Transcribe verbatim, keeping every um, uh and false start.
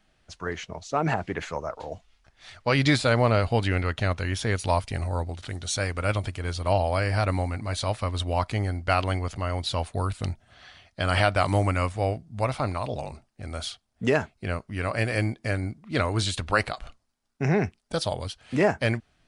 aspirational. So I'm happy to fill that role. Well, you do say, I want to hold you into account there. You say it's lofty and horrible thing to say, but I don't think it is at all. I had a moment myself. I was walking and battling with my own self-worth, and and I had that moment of, well, what if I'm not alone in this? Yeah. You know, you know, and and and you know, it was just a breakup. Mm-hmm. That's all it was. Yeah. And